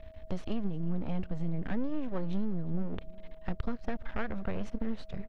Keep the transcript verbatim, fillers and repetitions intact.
This evening, when Aunt was in an unusually genial mood, I plucked up heart of grace and nursed her.